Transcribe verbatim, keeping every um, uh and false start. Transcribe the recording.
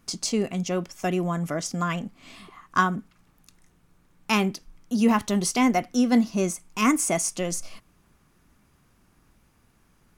to two and Job thirty-one verse nine. Um, and you have to understand that even his ancestors